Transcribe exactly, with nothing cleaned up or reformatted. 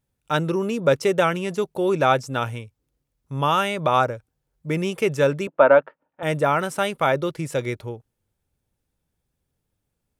अंदरूनी ॿचेदाणीअ जो को इलाजु नाहे, माउ ऐं ॿार ॿिन्ही खे जल्दी परख ऐं ॼाण सां ई फ़ाइदो थी सघे थो।